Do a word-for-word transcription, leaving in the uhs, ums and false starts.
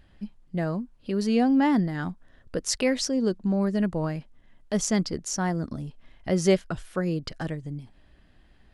No, he was a young man now, but scarcely looked more than a boy, assented silently, as if afraid to utter the name.